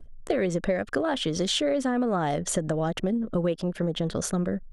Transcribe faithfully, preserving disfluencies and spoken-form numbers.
"There is a pair of galoshes, as sure as I'm alive," said the watchman, awaking from a gentle slumber.